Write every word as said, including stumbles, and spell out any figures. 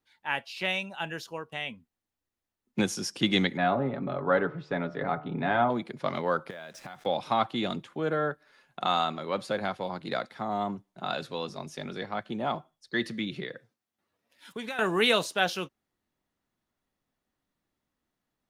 at Sheng underscore Peng. This is Keegan McNally. I'm a writer for San Jose Hockey Now. You can find my work at Half Wall Hockey on Twitter, uh, my website, half wall hockey dot com, uh, as well as on San Jose Hockey Now. It's great to be here. We've got a real special